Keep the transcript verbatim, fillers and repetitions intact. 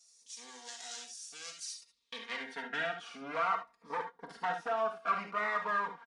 It's myself, Eddie Bravo.